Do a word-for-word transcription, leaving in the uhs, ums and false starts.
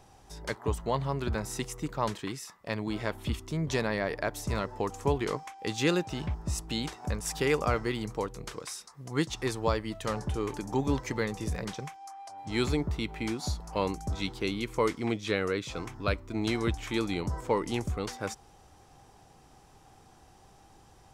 across one hundred sixty countries, and we have fifteen Gen A I apps in our portfolio, agility, speed, and scale are very important to us, which is why we turn to the Google Kubernetes Engine. Using T P Us on G K E for image generation, like the newer Trillium for inference, has